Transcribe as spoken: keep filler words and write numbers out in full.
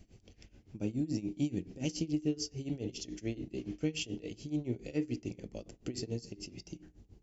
By using even patchy details, he managed to create the impression that he knew everything about the prisoner's activity.